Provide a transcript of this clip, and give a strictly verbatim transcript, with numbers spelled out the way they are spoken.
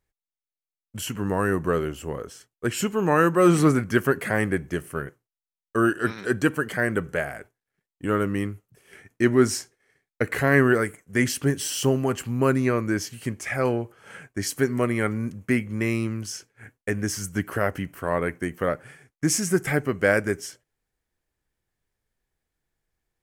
Super Mario Brothers was. Like, Super Mario Brothers was a different kind of different. Or, or mm. a different kind of bad. You know what I mean? It was a kind where, like, they spent so much money on this. You can tell they spent money on big names. And this is the crappy product they put out. This is the type of bad that's